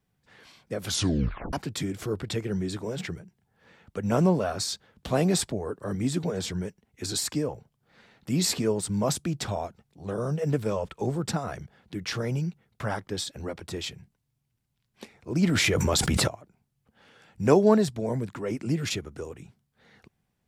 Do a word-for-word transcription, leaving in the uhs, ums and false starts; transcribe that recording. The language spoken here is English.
They have a aptitude for a particular musical instrument. But nonetheless, playing a sport or a musical instrument is a skill. These skills must be taught, learned, and developed over time through training, practice, and repetition. Leadership must be taught. No one is born with great leadership ability.